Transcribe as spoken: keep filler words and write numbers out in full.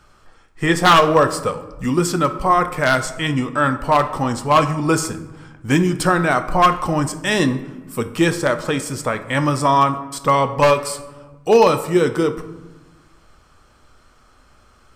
Here's how it works though. You listen to podcasts and you earn Podcoins while you listen. Then you turn that Podcoins in for gifts at places like Amazon, Starbucks, or if you're a good